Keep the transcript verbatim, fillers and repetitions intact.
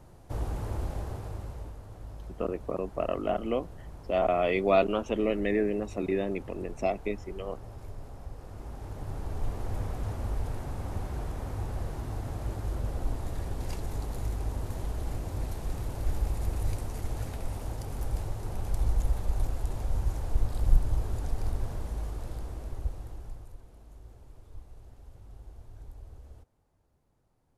Adecuado para hablarlo, o sea, igual no hacerlo en medio de una salida ni por mensaje, sino